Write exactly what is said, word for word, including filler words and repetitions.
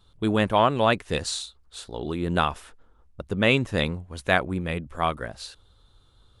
We went on like this, slowly enough, but the main thing was that we made progress.